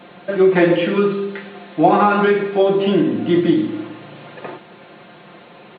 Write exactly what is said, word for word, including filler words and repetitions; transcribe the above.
You can choose one hundred fourteen D B.